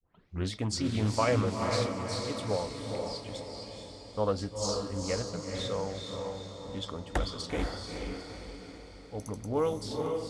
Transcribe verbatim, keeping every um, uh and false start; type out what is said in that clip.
But as you can see, the environment is it's wrong. It's just not as it's in the editor, so I'm just going to press escape. Open up the world.